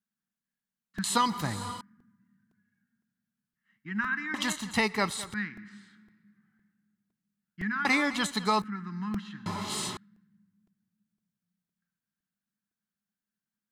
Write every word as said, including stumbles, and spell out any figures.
to something. You're not here just to take up space. You're not here just to go through the motions.